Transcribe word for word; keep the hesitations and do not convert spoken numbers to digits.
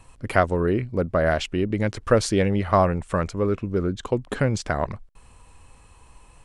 The cavalry, led by Ashby, began to press the enemy hard in front of a little village called Kernstown.